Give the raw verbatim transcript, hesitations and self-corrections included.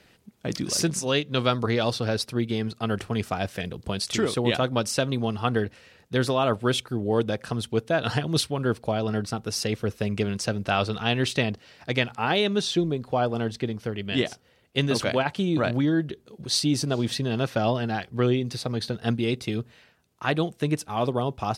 I do like Since him. late November, he also has three games under twenty-five FanDuel points, too. True, so we're yeah. talking about seventy-one hundred. There's a lot of risk-reward that comes with that. And I almost wonder if Kawhi Leonard's not the safer thing given at seven thousand. I understand. Again, I am assuming Kawhi Leonard's getting thirty minutes. Yeah. In this okay. wacky, right. weird season that we've seen in the N F L, and really to some extent N B A too, I don't think it's out of the realm of possibility